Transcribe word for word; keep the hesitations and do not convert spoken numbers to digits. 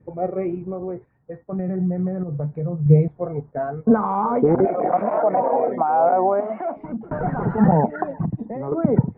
más reírnos, güey, es poner el meme de los vaqueros gays fornicando. No, ya me van a poner pomada, güey. Es como, eh, güey,